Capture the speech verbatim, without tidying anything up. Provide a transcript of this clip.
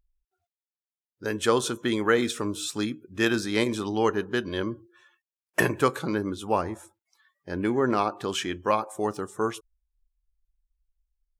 Then Joseph, being raised from sleep, did as the angel of the Lord had bidden him, and took unto him his wife, and knew her not till she had brought forth her first.